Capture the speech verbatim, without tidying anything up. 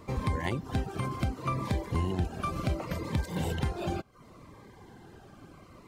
right? Mm.